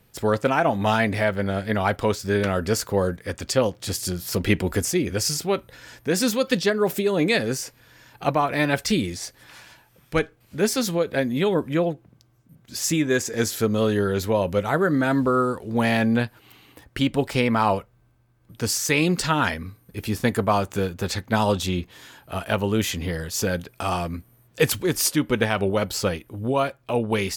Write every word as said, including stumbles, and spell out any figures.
it's worth it. I don't mind having a, you know, I posted it in our Discord at the Tilt just to, so people could see this is what this is what the general feeling is about N F Ts. But this is what, and you'll you'll see this as familiar as well. But I remember when people came out the same time. If you think about the the technology uh, evolution here, said um, it's it's stupid to have a website. What a waste